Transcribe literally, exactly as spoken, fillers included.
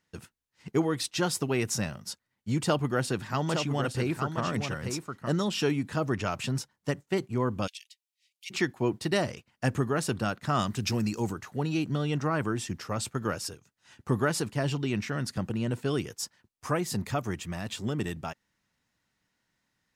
It works just the way it sounds. You tell Progressive how much tell you want to pay for car insurance, pay for car- and they'll show you coverage options that fit your budget. Get your quote today at Progressive dot com to join the over twenty-eight million drivers who trust Progressive. Progressive Casualty Insurance Company and Affiliates. Price and coverage match limited by...